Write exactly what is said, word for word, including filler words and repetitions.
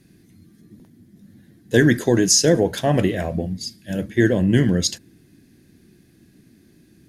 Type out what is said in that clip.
They recorded several comedy albums and appeared on numerous television shows.